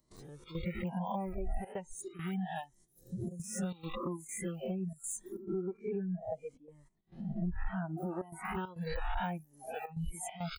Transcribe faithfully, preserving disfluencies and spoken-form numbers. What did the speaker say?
If all they possess to win her, then so would old Sir Hamus, who would film her Lydia, and Ham, who wears helmet of diamonds around his head.